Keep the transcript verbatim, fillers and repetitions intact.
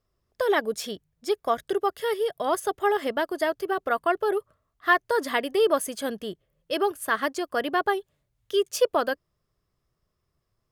ବିରକ୍ତ ଲାଗୁଛି ଯେ କର୍ତ୍ତୃପକ୍ଷ ଏହି ଅସଫଳ ହେବାକୁ ଯାଉଥିବା ପ୍ରକଳ୍ପରୁ ହାତ ଝାଡ଼ିଦେଇ ବସିଛନ୍ତି ଏବଂ ସାହାଯ୍ୟ କରିବା ପାଇଁ କିଛି ପଦକ୍ଷେପ ନେଉନାହାନ୍ତି।